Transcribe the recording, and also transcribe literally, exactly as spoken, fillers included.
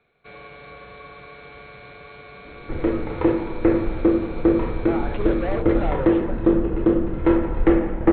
Ah, que legal, cara.